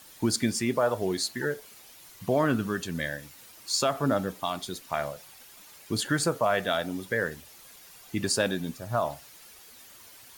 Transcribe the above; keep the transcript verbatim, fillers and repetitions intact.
who was conceived by the Holy Spirit, born of the Virgin Mary, suffered under Pontius Pilate, was crucified, died, and was buried. He descended into hell.